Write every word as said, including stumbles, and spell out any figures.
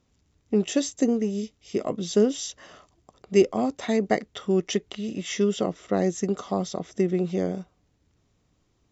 interestingly he observes they all tie back to tricky issues of rising cost of living here